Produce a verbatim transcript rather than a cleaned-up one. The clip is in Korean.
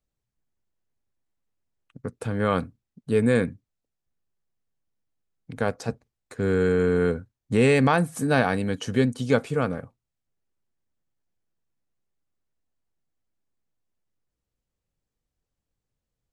그렇다면 얘는 그러니까 자, 그 얘만 쓰나요? 아니면 주변 기기가 필요하나요?